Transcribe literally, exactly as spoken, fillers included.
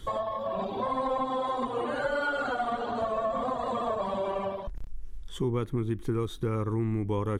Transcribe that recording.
صحبتمون ابتداست در روم مبارک